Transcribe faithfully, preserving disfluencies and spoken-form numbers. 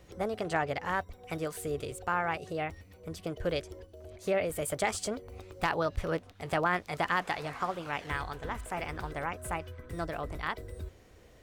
Then you can drag it up and you'll see this bar right here, and you can put it. Here is a suggestion that will put the one the app that you're holding right now on the left side, and on the right side another open app.